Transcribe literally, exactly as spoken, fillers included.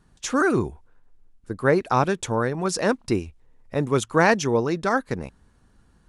True. The great auditorium was empty and was gradually darkening.